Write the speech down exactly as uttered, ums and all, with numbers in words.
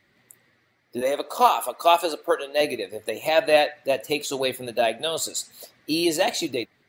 Do they have a cough? A cough is a pertinent negative. If they have that, that takes away from the diagnosis. E is exudate.